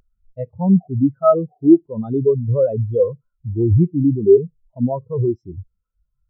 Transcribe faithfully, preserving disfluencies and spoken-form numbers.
এখন সুবিশাল সুপ্ৰণালীবদ্ধ ৰাজ্য গঢ়ি তুলিবলৈ সমৰ্থ হৈছিল।